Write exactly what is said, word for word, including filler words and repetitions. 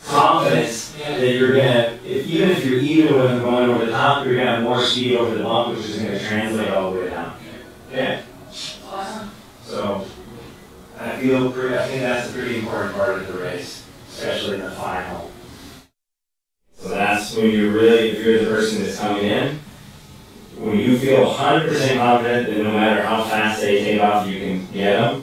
confidence that you're gonna, if, even if you're even with them going over the top, you're gonna have more speed over the bump, which is gonna translate all the way down. Okay. Awesome. So I feel pretty, I think that's a pretty important part of the race, especially in the final. So that's when you really, if you're the person that's coming in, when you feel one hundred percent confident that no matter how fast they take off, you can get them,